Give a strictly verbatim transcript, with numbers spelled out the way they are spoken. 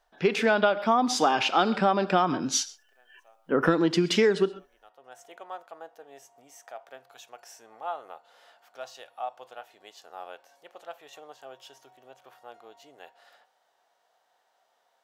Patreon.com slash Uncommon Commons. There are currently two tiers with... Natomiast jego mankamentem jest niska prędkość maksymalna. W klasie A potrafi mieć nawet, nie potrafi osiągnąć nawet trzysta kilometrów na godzinę.